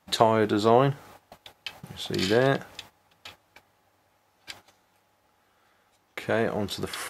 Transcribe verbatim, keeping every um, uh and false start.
tyre design. You see there. Okay, onto the